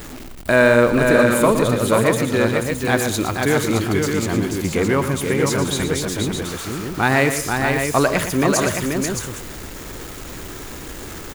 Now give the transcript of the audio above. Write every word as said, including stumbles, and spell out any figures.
Uh, omdat hij aan de foto's had gezegd, heeft hij, de, heeft hij, de, hij heeft dus een acteur ingehuurd die zijn met die Gabriel gaan spelen, zijn beste zingen. Maar hij heeft, maar hij heeft alle echte mensen, alle echte mensen